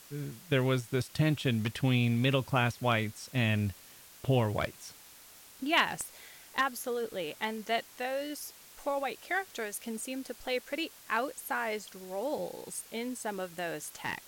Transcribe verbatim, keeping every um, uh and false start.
there was this tension between middle-class whites and poor whites. Yes, absolutely. And that those poor white characters can seem to play pretty outsized roles in some of those texts.